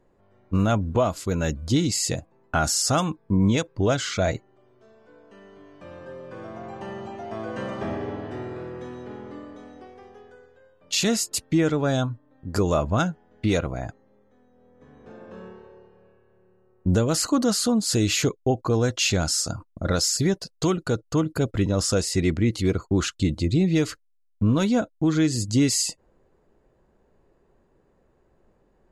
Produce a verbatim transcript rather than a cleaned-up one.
На бафы надейся, а сам не плашай. Часть первая, глава первая. До восхода солнца еще около часа. Рассвет только-только принялся серебрить верхушки деревьев, но я уже здесь.